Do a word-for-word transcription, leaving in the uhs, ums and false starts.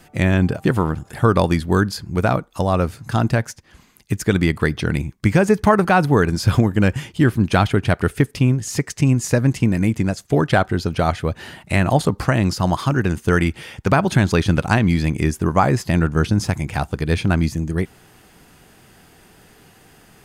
And if you ever heard all these words without a lot of context, it's going to be a great journey because it's part of God's word. And so we're going to hear from Joshua chapter fifteen, sixteen, seventeen, and eighteen. That's four chapters of Joshua, and also praying Psalm one hundred thirty. The Bible translation that I'm using is the Revised Standard Version, Second Catholic Edition. I'm using the rate.